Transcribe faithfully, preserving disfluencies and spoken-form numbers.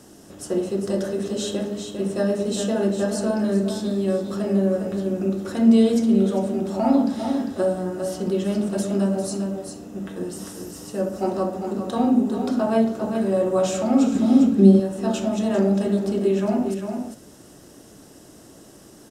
Ça les fait peut-être réfléchir, les faire réfléchir les personnes qui, euh, prennent, qui prennent des risques et nous en font prendre. Euh, c'est déjà une façon d'avancer. Donc euh, ça prendra beaucoup de temps, beaucoup de travail pour que la loi change, mais faire changer la mentalité des gens. Des gens